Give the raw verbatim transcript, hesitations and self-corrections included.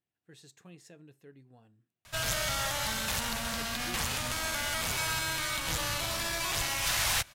verses twenty-seven to thirty-one.